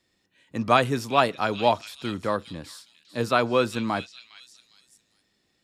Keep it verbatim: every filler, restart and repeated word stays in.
And by his light I walked through darkness, as I was in my